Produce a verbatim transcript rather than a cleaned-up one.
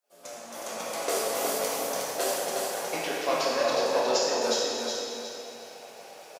Intercontinental ballistic missile.